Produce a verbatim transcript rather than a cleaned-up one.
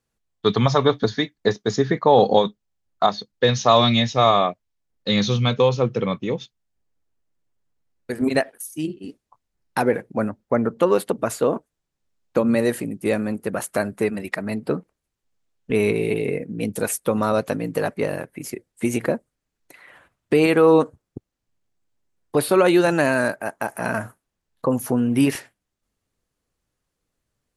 ¿Tú tomas algo especi- específico o, o has pensado en esa, en esos métodos alternativos? Pues mira, sí, a ver, bueno, cuando todo esto pasó, tomé definitivamente bastante medicamento, eh, mientras tomaba también terapia fisi- física, pero pues solo ayudan a, a- a- a confundir